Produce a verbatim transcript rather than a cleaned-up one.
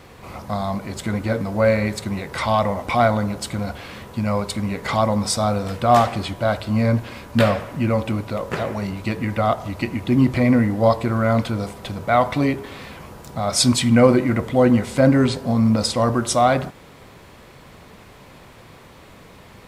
Um, it's going to get in the way. It's going to get caught on a piling. It's going to, you know, it's going to get caught on the side of the dock as you're backing in. No, you don't do it that, that way. You get your dock, you get your dinghy painter. You walk it around to the to the bow cleat. Uh, since you know that you're deploying your fenders on the starboard side,